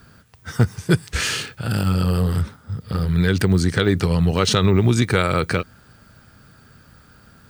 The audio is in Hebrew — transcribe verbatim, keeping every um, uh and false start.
המנהלת המוזיקלית או המורה שלנו למוזיקה